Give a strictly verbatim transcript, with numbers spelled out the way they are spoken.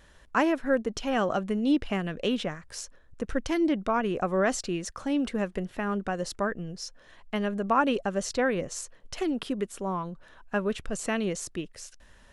I have heard the tale of the knee-pan of Ajax. The pretended body of Orestes claimed to have been found by the Spartans, and of the body of Asterius, ten cubits long, of which Pausanias speaks.